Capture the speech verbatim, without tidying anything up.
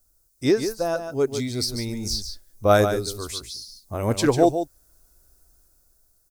Is that what Jesus means by those verses? I want you to hold